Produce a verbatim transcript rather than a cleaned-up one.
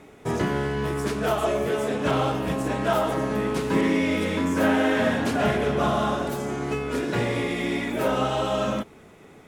It's enough, it's enough, it's enough. Kings and vagabonds.